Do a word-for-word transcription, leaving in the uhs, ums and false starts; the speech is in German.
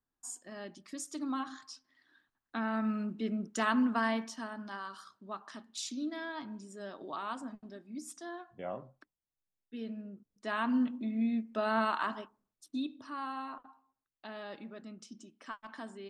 äh, die Küste gemacht. Ähm, bin dann weiter nach Huacachina, in diese Oase in der Wüste. Ja. Bin dann über Arequipa, äh, über den Titicacasee